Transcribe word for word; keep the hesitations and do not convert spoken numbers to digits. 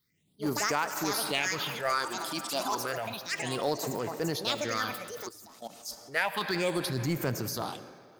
You've got to establish a drive and keep that momentum, and then ultimately finish that drive with some points. Now flipping over to the defensive side.